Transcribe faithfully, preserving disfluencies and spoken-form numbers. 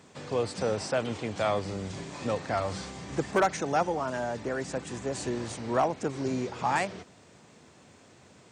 Close to seventeen thousand milk cows. The production level on a dairy such as this is relatively high.